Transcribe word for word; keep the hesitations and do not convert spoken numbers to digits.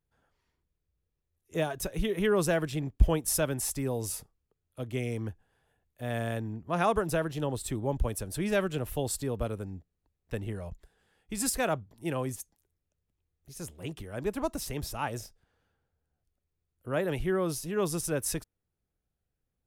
Yeah, t- Herro's averaging zero point seven steals a game, and well, Halliburton's averaging almost two, one point seven. So he's averaging a full steal better than than Herro. He's just got a, you know, he's he's just lankier. I mean, they're about the same size, right? I mean, Herro's Herro's listed at six.